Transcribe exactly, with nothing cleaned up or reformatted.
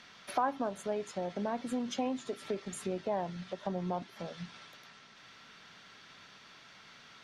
Five months later, the magazine changed its frequency again, becoming monthly.